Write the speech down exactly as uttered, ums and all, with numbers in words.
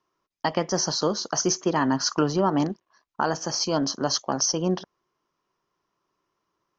Aquests assessors assistiran exclusivament a les sessions les quals siguin